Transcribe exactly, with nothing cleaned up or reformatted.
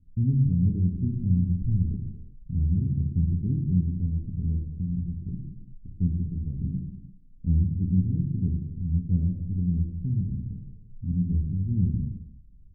This is why there are two kinds of powers, namely the physical in regard to the less consciously, the physical body, and the intellectual in regard to the most fundamental, universal being.